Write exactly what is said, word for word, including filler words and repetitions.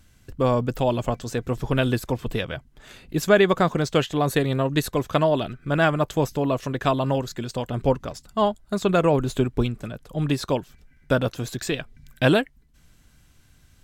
behöva betala för att få se professionell discgolf på tv. I Sverige var kanske den största lanseringen av discgolfkanalen, men även att två stollar från det kalla norr skulle starta en podcast. Ja, en sån där radiostudio på internet om discgolf. Bäddat för succé. Eller?